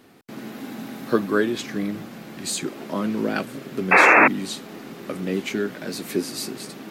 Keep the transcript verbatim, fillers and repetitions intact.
Her greatest dream is to unravel the mysteries of nature as a physicist.